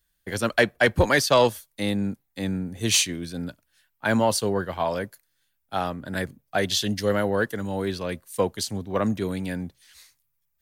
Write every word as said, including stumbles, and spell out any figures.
because I'm, I I put myself in in his shoes, and I'm also a workaholic, um, and I I just enjoy my work, and I'm always like focusing with what I'm doing, and